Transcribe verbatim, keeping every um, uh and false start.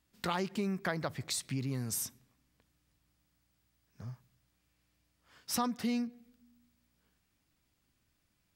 striking kind of experience. No? Something